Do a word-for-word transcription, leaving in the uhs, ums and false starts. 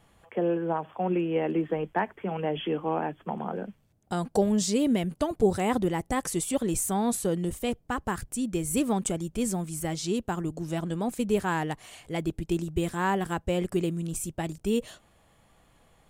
quels en seront les, les impacts, puis on agira à ce moment-là. Un congé, même temporaire, de la taxe sur l'essence ne fait pas partie des éventualités envisagées par le gouvernement fédéral. La députée libérale rappelle que les municipalités